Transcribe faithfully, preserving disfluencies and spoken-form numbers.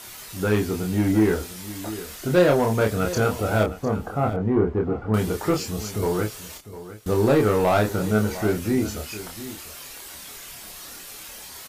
days of the new year. Today I want to make an attempt to have some continuity between the Christmas story, the later life and ministry of Jesus.